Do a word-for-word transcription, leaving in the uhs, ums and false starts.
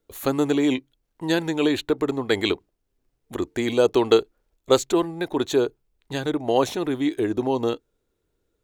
chef എന്ന നിലയിൽ ഞാൻ നിങ്ങളെ ഇഷ്ടപ്പെടുന്നുണ്ടെങ്കിലും വൃത്തിയില്ലാത്തോണ്ട് റെസ്റ്റോറന്റിനെക്കുറിച്ച് ഞാനൊരു മോശം റിവ്യൂ എഴുതുമോന്ന്